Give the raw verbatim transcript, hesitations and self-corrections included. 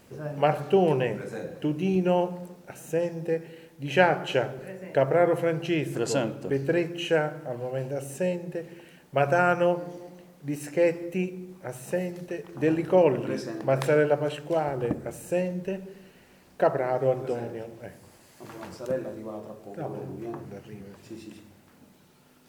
Martone, presente. Tutino, assente. Di Ciaccia, presente. Capraro Francesco, presente. Petreccia, al momento assente. Matano, Dischetti, assente. Dellicolli, presente. Mazzarella Pasquale, assente. Capraro Antonio. Eh. Mazzarella arriva tra poco. No, lui, eh. arriva. Sì, sì, sì.